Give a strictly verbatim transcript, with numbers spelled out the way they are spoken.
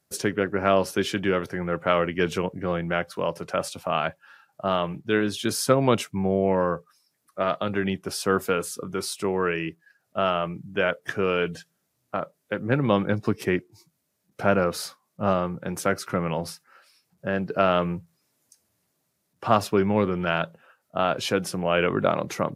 take back the House. They should do everything in their power to get Ghislaine Maxwell to testify. Um, there is just so much more uh, underneath the surface of this story um, that could, uh, at minimum, implicate pedos um, and sex criminals, and um, possibly more than that, uh, shed some light over Donald Trump.